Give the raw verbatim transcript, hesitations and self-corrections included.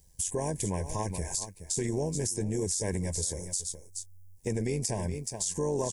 Subscribe to my podcast so you won't miss the new exciting episodes. In the meantime, scroll up